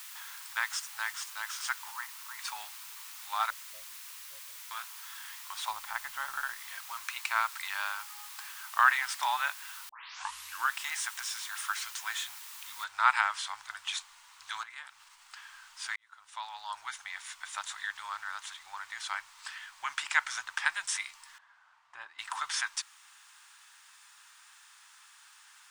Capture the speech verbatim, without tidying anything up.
Next, next, next. This is a great free tool. A lot of built into it. You install the packet driver. Yeah, one P cap. Yeah, already installed it. In your case, if this is your first installation, you would not have. So I'm going to just do it again, so you can follow along with me if, if that's what you're doing or that's what you want to do. So I, one P cap is a dependency that equips it to